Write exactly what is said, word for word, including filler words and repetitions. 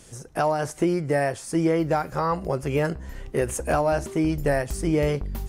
L S T C A dot com. Once again, it's L S T C A